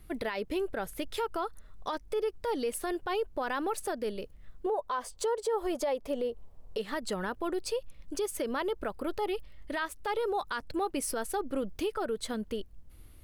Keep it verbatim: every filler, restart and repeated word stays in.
Driving ପ୍ରଶିକ୍ଷକ ଅତିରିକ୍ତ lesson ପାଇଁ ପରାମର୍ଶ ଦେଲେ ମୁଁ ଆଶ୍ଚର୍ଯ୍ୟ ହୋଇଯାଇଥିଲି। ଏହା ଜଣାପଡ଼ୁଛି ଯେ ସେମାନେ ପ୍ରକୃତରେ ରାସ୍ତାରେ ମୋ ଆତ୍ମବିଶ୍ୱାସ ବୃଦ୍ଧି କରୁଛନ୍ତି।